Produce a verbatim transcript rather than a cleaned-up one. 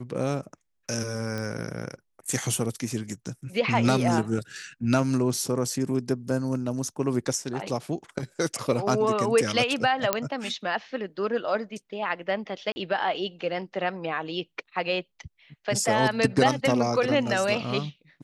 بيبقى آه في حشرات كتير جدا. دي النمل حقيقة. ب... النمل والصراصير والدبان والناموس كله بيكسل يطلع أي. فوق ادخل عندك و... انت على وتلاقي طول. بقى لو انت مش مقفل الدور الارضي بتاعك ده، انت تلاقي بقى ايه، الجيران ترمي عليك حاجات، فانت بس اقعد الجيران متبهدل من طالعة كل جيران نازلة، اه. النواحي.